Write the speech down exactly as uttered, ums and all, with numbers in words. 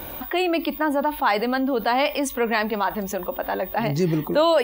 वाकई में कितना ज़्यादा फ़ायदेमंद होता है इस प्रोग्राम के माध्यम से उनको पता लगता है। जी बिल्कुल। तो